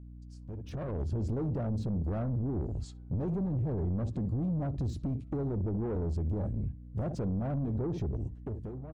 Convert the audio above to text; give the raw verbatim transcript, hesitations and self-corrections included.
Charles has laid down some ground rules. Meghan and Harry must agree not to speak ill of the royals again. That's a non-negotiable if they want